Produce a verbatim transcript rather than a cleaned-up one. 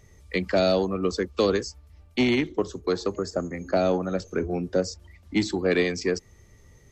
en cada uno de los sectores y, por supuesto, pues también cada una de las preguntas y sugerencias